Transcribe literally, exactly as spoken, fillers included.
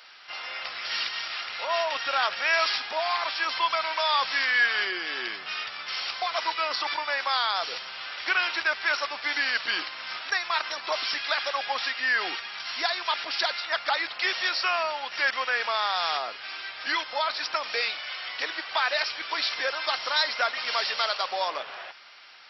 Outra vez, Borges, número nove. Bola do Ganso pro Neymar. Grande defesa do Felipe. Neymar tentou a bicicleta, não conseguiu. E aí uma puxadinha caído. Que visão teve o Neymar. E o Borges também. Ele me parece que ficou esperando atrás da linha imaginária da bola.